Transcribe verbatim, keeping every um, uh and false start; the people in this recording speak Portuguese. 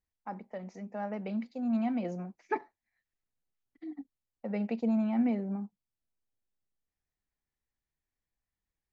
habitantes, então ela é bem pequenininha mesmo. É bem pequenininha mesmo.